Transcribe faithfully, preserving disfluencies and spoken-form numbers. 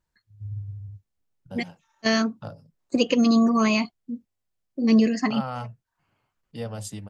Uh, uh, sedikit menyinggung lah ya dengan jurusan uh, itu. Ya masih